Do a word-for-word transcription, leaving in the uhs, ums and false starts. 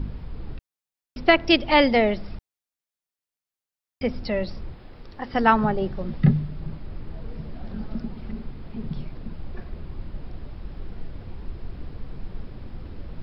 Respected elders, sisters, Assalamu alaikum.